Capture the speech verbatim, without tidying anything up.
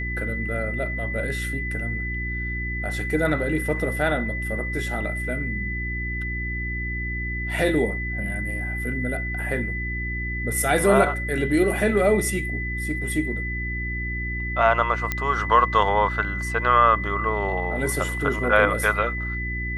الكلام ده لا، ما بقاش فيه الكلام ده. عشان كده انا بقالي فتره فعلا ما اتفرجتش على افلام حلوه. يعني فيلم لا حلو، بس عايز اقول ما لك اللي بيقولوا حلو قوي سيكو سيكو سيكو ده. انا ما شفتوش برضه، هو في السينما بيقولوا انا لسه كان شفتوش فيلم برضه رايق للاسف. وكده.